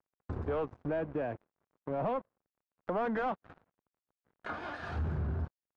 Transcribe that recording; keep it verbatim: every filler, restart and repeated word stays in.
The old sled deck. Well, come on, girl.